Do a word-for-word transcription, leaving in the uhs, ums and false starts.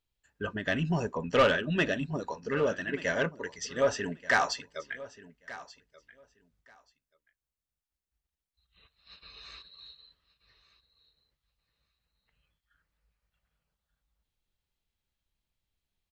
Los mecanismos de control, algún mecanismo de control va a tener que haber porque si no va a ser un caos internet. Va a ser un caos internet.